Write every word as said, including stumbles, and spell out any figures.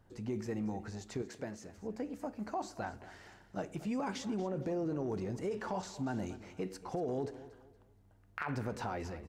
to gigs anymore because it's too expensive. Well, take your fucking costs down. Like, if you actually want to build an audience, it costs money. It's called advertising.